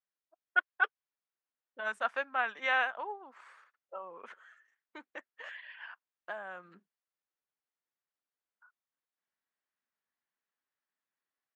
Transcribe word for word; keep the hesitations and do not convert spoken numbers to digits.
Heu, ça fait mal. Il y a ouf! Oh. Hem